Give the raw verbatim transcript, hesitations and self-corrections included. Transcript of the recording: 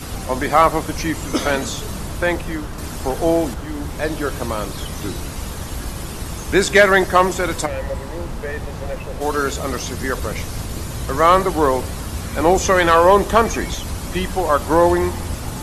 On behalf of the Chiefs of Defense, thank you for all you and your commands do. This gathering comes at a time when the rules-based international order is under severe pressure. Around the world, and also in our own countries, people are growing